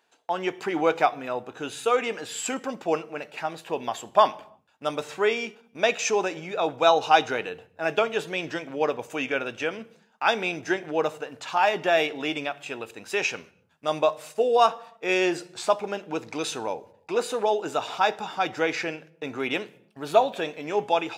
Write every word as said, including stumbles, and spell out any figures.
on your pre-workout meal because sodium is super important when it comes to a muscle pump. Number three, make sure that you are well hydrated. And I don't just mean drink water before you go to the gym. I mean drink water for the entire day leading up to your lifting session. Number four is supplement with glycerol. Glycerol is a hyperhydration ingredient resulting in your body